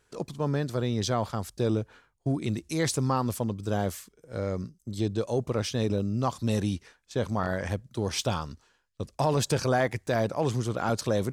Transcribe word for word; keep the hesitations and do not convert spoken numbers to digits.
Op het moment waarin je zou gaan vertellen hoe in de eerste maanden van het bedrijf um, je de operationele nachtmerrie zeg maar hebt doorstaan. Dat alles tegelijkertijd, alles moest worden uitgeleverd.